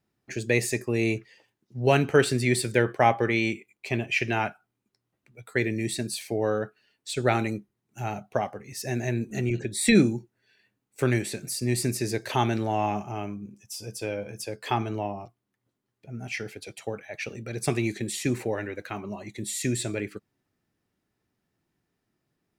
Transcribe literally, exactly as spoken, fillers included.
which was basically one person's use of their property can should not create a nuisance for surrounding uh, properties, and and and you could sue for nuisance. Nuisance is a common law. Um, it's it's a it's a common law. I'm not sure if it's a tort actually, but it's something you can sue for under the common law. You can sue somebody for.